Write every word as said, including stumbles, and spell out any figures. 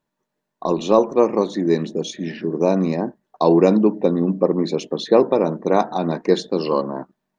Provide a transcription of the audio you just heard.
Els altres residents de Cisjordània hauran d'obtenir un permís especial per entrar en aquesta zona.